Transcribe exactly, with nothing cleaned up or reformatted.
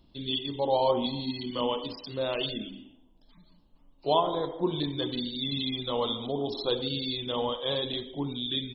إني إبراهيم وإسماعيل وعلى كل النبيين والمرسلين وآل كل